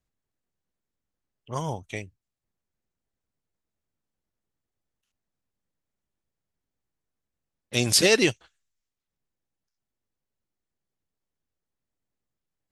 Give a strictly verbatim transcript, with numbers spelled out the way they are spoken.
Oh, ok. ¿En serio?